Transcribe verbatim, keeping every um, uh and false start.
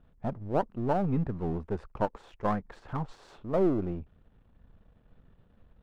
At what long intervals this clock strikes! How slowly!